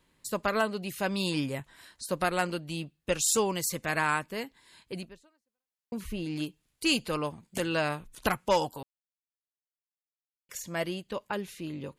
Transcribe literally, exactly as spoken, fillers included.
Sto parlando di famiglia, sto parlando di persone separate e di persone con figli. Titolo del tra poco. Ex marito al figlio.